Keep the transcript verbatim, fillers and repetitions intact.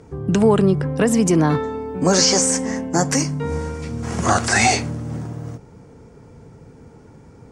Дворник, разведена. Мы же сейчас на «ты»? На «ты»?